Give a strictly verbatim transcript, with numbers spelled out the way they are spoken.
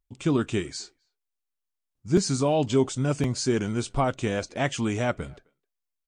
Killer case. This is all jokes. Nothing said in this podcast actually happened.